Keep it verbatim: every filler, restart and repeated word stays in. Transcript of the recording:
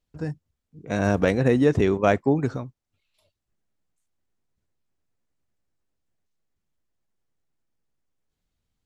À, bạn có thể giới thiệu vài cuốn được không?